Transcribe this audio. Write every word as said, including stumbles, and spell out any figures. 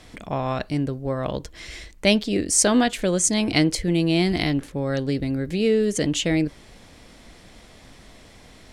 awe in the world. Thank you so much for listening and tuning in, and for leaving reviews and sharing the